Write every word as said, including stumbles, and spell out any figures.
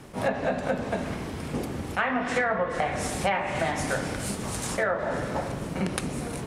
I'm a terrible tax taskmaster. Terrible.